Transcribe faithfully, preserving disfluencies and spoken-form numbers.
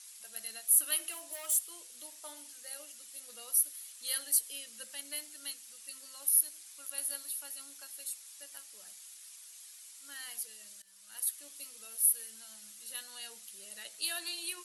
da variedade. Se bem que eu gosto do pão de Deus, do Pingo Doce, e eles, independentemente do Pingo Doce, por vezes eles fazem um café espetacular. Mas não, acho que o Pingo Doce não, já não é o que era. E olhem, eu